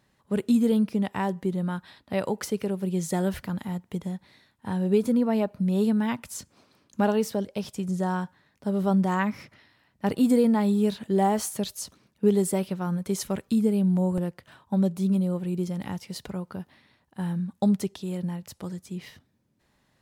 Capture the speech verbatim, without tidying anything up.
over iedereen kunnen uitbidden, maar dat je ook zeker over jezelf kan uitbidden. Uh, we weten niet wat je hebt meegemaakt, maar er is wel echt iets dat, dat we vandaag naar iedereen die hier luistert willen zeggen van het is voor iedereen mogelijk om de dingen die over jullie zijn uitgesproken, um, om te keren naar iets positiefs.